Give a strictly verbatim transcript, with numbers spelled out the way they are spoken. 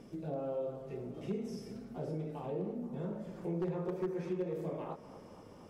äh, den Kids, also mit allen, ja, und wir haben dafür verschiedene Formate.